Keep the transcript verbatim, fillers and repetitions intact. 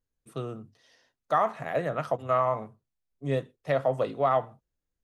phương. Có thể là nó không ngon như theo khẩu vị của ông.